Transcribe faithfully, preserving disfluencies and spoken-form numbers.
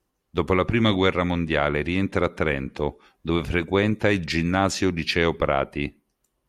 Dopo la prima guerra mondiale rientra a Trento, dove frequenta il Ginnasio Liceo Prati.